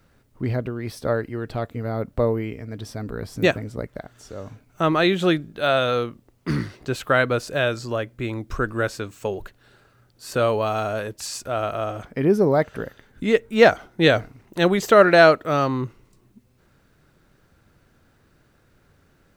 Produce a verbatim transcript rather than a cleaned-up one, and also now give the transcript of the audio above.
we had to restart, you were talking about Bowie and the Decemberists and yeah. things like that. So um, I usually uh, describe us as like being progressive folk. So uh, it's... Uh, uh, it is electric. Yeah, yeah, yeah. And we started out... Um,